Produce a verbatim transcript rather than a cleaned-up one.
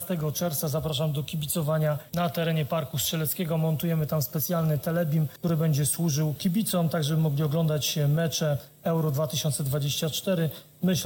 piętnastego czerwca zapraszam do kibicowania na terenie Parku Strzeleckiego. Montujemy tam specjalny telebim, który będzie służył kibicom, tak żeby mogli oglądać mecze Euro dwa tysiące dwadzieścia cztery. Myślę,